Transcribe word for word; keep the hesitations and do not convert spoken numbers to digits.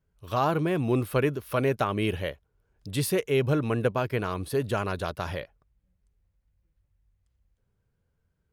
غار میں منفرد فن تعمیر ہے جسے ایبھل منڈپا کے نام سے جانا جاتا ہے۔